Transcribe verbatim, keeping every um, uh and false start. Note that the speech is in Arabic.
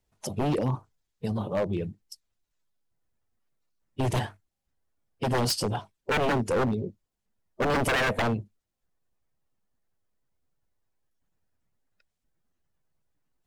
طريقة يا نهار أبيض. إيه ده؟ إيه ده يا اسطى ده؟ قول لي أنت قول لي قول لي أنت رأيك عنه.